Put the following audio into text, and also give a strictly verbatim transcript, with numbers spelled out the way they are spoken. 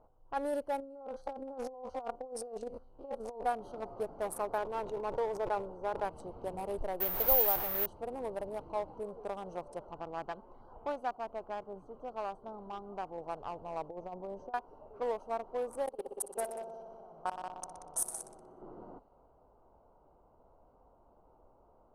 Америка Нью-Йорк жолаушылар пойызы жетіп жолдан шығып кетті. Салдарынан жиырма тоғыз адам зардап шеккен. Рейтер агенттігі олардың ешбірінің өміріне қауіп төніп тұрған жоқ деп хабарлады. Пойыз апаты Гарден Сити қаласының маңында болған. Алдын ала болжам бойынша жолаушылар пойызы